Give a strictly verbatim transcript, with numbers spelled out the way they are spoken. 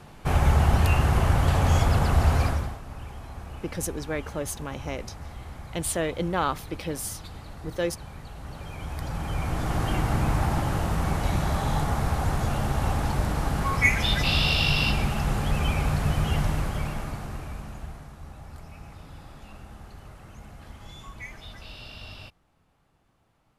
because it was very close to my head. And so enough, because with those